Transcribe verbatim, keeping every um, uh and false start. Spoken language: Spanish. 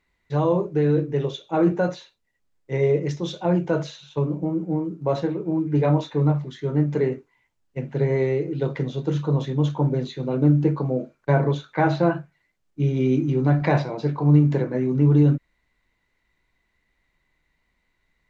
De, de los hábitats. Eh, estos hábitats son un, un- va a ser un, digamos que una fusión entre, entre lo que nosotros conocimos convencionalmente como carros casa y, y una casa. Va a ser como un intermedio, un híbrido.